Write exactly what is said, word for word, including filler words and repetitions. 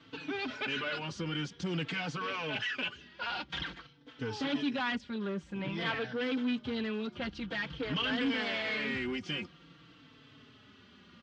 Anybody want some of this tuna casserole? Thank you guys for listening. Yeah. Have a great weekend, and we'll catch you back here Monday, Monday. we think.